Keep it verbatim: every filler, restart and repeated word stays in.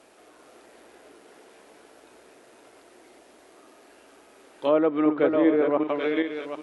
قال ابن كثير رحمه الله